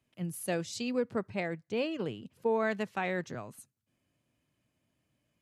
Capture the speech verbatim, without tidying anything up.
And so she would prepare daily for the fire drills.